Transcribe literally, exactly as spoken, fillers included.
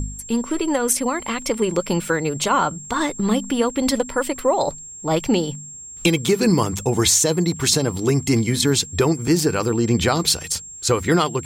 including those who aren't actively looking for a new job, but might be open to the perfect role, like me. In a given month, over seventy percent of LinkedIn users don't visit other leading job sites. So if you're not looking